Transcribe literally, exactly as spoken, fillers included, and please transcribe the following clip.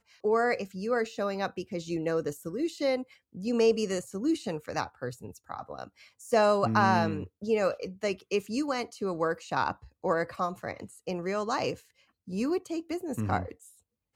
Or if you are showing up because you know the solution, you may be the solution for that person's problem. So, mm. um, you know, like if you went to a workshop or a conference in real life, you would take business mm-hmm. cards.